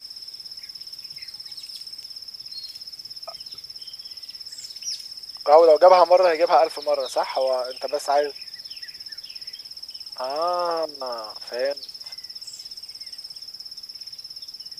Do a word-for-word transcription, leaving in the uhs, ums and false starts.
او لو جابها مرة هيجيبها ألف مرة، صح؟ هو انت بس عايز اه فهمت.